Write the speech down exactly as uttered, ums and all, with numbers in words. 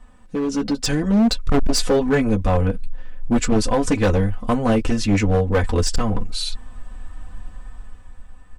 There was a determined, purposeful ring about it, which was altogether unlike his usual reckless tones.